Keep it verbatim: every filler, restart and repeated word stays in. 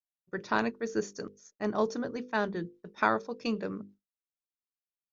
Brittonic resistance and ultimately founded the powerful kingdom